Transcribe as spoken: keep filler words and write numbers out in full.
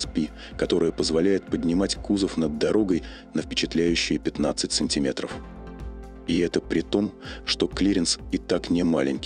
цепи, которая позволяет поднимать кузов над дорогой на впечатляющие пятнадцать сантиметров. И это при том, что клиренс и так не маленький.